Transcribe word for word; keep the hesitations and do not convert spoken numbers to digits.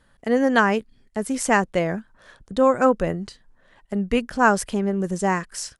And in the night, as he sat there, the door opened, and Big Klaus came in with his axe.